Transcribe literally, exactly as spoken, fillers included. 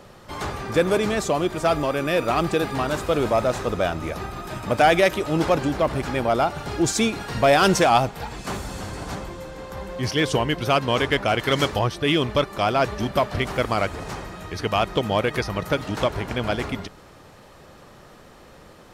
जनवरी में स्वामी प्रसाद मौर्य ने रामचरितमानस पर विवादास्पद बयान दिया। बताया गया कि उन पर जूता फेंकने वाला उसी बयान से आहत था, इसलिए स्वामी प्रसाद मौर्य के कार्यक्रम में पहुंचते ही उन पर काला जूता फेंक कर मारा गया। इसके बाद तो मौर्य के समर्थक जूता फेंकने वाले की